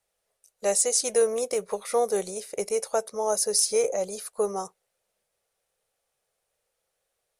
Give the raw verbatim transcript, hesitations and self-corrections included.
La cécidomyie des bourgeons de l'if est étroitement associée à l'if commun.